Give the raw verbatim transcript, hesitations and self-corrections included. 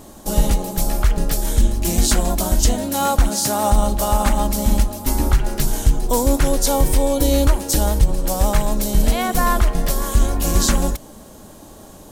给手把钱拿把沙把米，我不超负你老家的老米，给手。